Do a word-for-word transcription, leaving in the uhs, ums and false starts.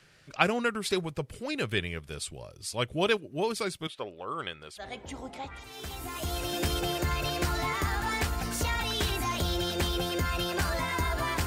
I don't understand what the point of any of this was. Like, what it, what was I supposed to learn in this?